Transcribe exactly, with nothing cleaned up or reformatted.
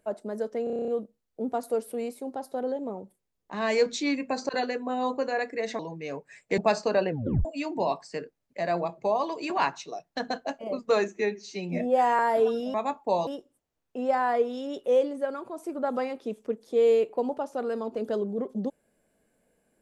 mas eu tenho um pastor suíço e um pastor alemão. Ah, eu tive pastor alemão quando eu era criança, o meu. Eu um pastor alemão e um boxer. Era o Apollo e o Átila. É. Os dois que eu tinha. E aí... E, e aí, eles eu não consigo dar banho aqui, porque como o pastor alemão tem pelo duplo,